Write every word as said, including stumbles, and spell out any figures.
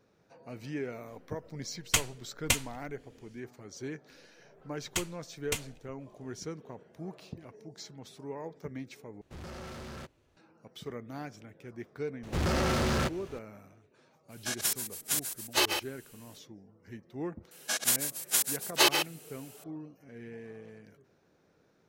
Havia, o próprio município estava buscando uma área para poder fazer, mas quando nós estivemos então conversando com a P U C, a P U C se mostrou altamente favorável. A professora Nádia, que é a decana em toda a direção da P U C, o irmão Rogério, que é o nosso reitor, né, e acabaram então por é,